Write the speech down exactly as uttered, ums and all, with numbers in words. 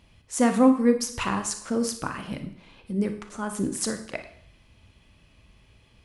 Several groups pass close by him in their pleasant circuit.